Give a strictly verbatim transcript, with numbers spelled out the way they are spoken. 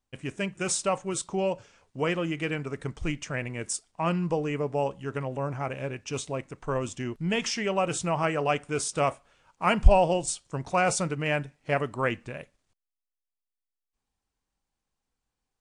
If you think this stuff was cool, wait till you get into the complete training. It's unbelievable. You're going to learn how to edit just like the pros do. Make sure you let us know how you like this stuff. I'm Paul Holtz from Class on Demand. Have a great day.